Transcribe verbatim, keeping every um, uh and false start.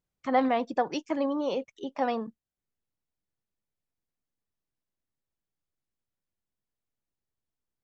كلام معاكي. طب ايه، كلميني ايه, إيه كمان؟